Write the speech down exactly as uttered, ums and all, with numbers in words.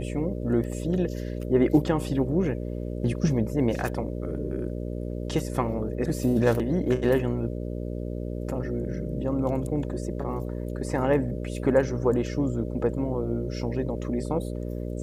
discussion, le fil, il n'y avait aucun fil rouge. Et du coup, je me disais, mais attends, euh, qu'est-ce, enfin, est-ce que c'est la vraie vie? Et là, je viens de me, enfin, je, je viens de me rendre compte que c'est pas un, que c'est un rêve, puisque là, je vois les choses complètement euh, changer dans tous les sens.